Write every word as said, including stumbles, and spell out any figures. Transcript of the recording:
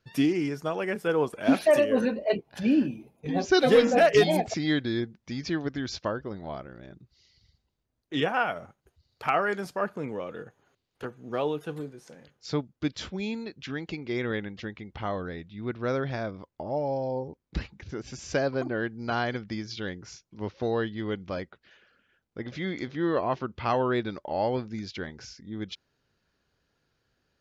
D. It's not like I said it was F tier. You said it was an, a D. You it said it was a D tier, dude. D tier with your sparkling water, man. Yeah. Powerade and sparkling water. They're relatively the same. So between drinking Gatorade and drinking Powerade, you would rather have all like seven or nine of these drinks before you would like, like if you if you were offered Powerade and all of these drinks, you would.